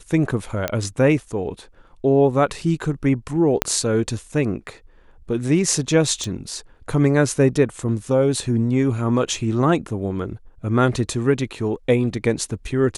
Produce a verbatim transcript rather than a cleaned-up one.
think of her as they thought, or that he could be brought so to think. But these suggestions, coming as they did from those who knew how much he liked the woman, amounted to ridicule aimed against the purity